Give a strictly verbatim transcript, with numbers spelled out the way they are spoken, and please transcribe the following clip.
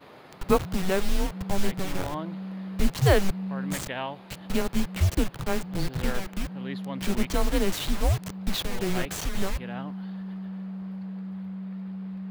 Porte de l'amour en étendard. Et finalement, gardez qu'une seule phrase pour écrire. Je retiendrai la suivante, qui change d'ailleurs si bien.